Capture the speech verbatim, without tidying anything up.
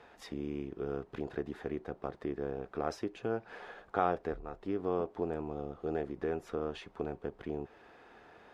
printre diferite partide clasice. Ca alternativă punem în evidență și punem pe prim